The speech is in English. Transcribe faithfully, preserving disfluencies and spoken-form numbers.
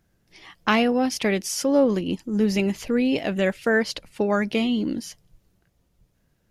Iowa started slowly, losing three of their first four games.